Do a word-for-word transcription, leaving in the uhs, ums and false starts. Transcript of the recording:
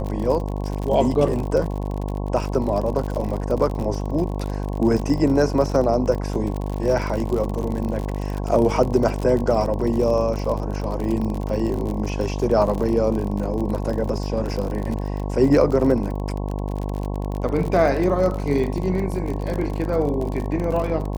عربيات ليك انت تحت معرضك او مكتبك مظبوط، وتيجي الناس مثلا عندك سياح هيجوا يأجروا منك، او حد محتاج عربية شهر شهرين في ومش هيشتري عربية لان هو محتاجها بس شهر شهرين فيجي يأجر منك. طب انت ايه رأيك تيجي ننزل نتقابل كده وتديني رأيك